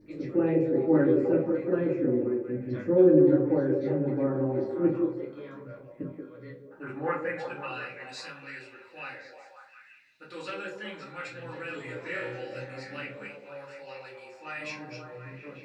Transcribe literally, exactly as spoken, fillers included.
The flash requires a separate flash relay, and controlling it requires handlebar and all the switches. There's more things to buying and assembly is required. But those other things are much more readily available than these lightweight, powerful L E D flashers.